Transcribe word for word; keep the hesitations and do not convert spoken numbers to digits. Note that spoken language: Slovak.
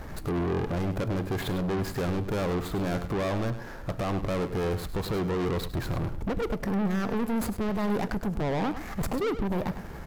stojí na internete, ešte neboli stiahnuté, ale už sú neaktuálne a tam práve tie spôsoby boli rozpísané. Dobre, tak na úvod sme si povedali, ako to bolo a skôr mi povedali,